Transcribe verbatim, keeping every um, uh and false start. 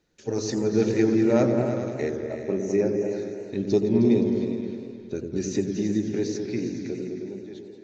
próxima da realidade, é estar presente em todo momento. Portanto, nesse sentido, e parece que